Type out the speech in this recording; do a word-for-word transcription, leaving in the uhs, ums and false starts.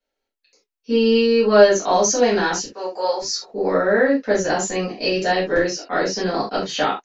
He was also a masterful goal scorer, possessing a diverse arsenal of shots.